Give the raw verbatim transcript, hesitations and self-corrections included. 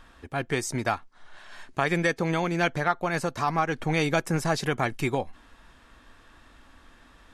발표했습니다. 바이든 대통령은 이날 백악관에서 담화를 통해 이 같은 사실을 밝히고